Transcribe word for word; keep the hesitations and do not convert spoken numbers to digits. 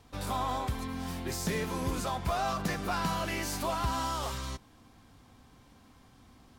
trente, laissez-vous emporter par l'histoire.